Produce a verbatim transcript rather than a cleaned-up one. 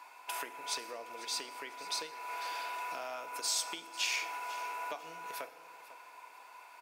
frequency rather than the receive frequency. Uh, the speech button, if I